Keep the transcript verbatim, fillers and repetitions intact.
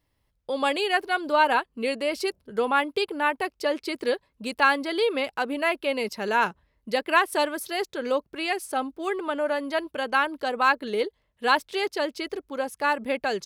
ओ मणि रत्नम द्वारा निर्देशित रोमांटिक नाटक चलचित्र गीतांजलिमे अभिनय कयने छलाह, जकरा सर्वश्रेष्ठ लोकप्रिय सम्पूर्ण मनोरञ्जन प्रदान करबाक लेल राष्ट्रीय चलचित्र पुरस्कार भेटल छल।